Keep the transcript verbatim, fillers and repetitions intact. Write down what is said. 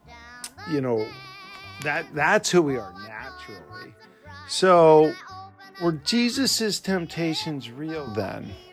you know, that that's who we are naturally. So were Jesus's temptations real then?